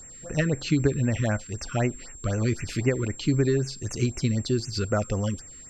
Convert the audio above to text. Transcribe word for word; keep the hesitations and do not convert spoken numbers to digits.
and a cubit and a half its height. By the way, if you forget what a cubit is, it's eighteen inches. It's about the length